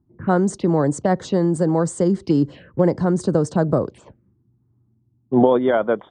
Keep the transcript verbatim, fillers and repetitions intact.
comes to more inspections and more safety when it comes to those tugboats? Well, yeah, that's